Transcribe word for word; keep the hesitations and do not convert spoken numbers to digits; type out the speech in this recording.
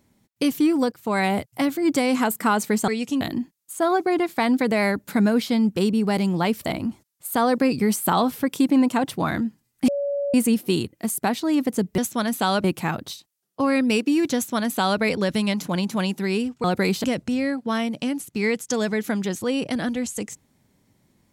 If you look for it, every day has cause for celebration. Celebrate a friend for their promotion, baby wedding, life thing. Celebrate yourself for keeping the couch warm. Easy feat, especially if it's a just want to celebrate couch. Or maybe you just want to celebrate living in twenty twenty-three. Celebration. Get beer, wine, and spirits delivered from Drizzly in under six